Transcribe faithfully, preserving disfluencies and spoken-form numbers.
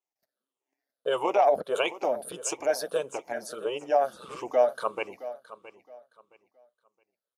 Er wurde auch Direktor und Vizepräsident der Pennsylvania Sugar Company.